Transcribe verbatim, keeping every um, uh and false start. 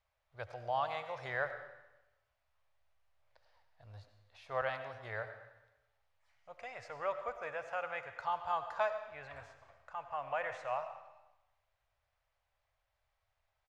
We've got the long angle here and the short angle here. Okay, so real quickly, that's how to make a compound cut using a compound miter saw.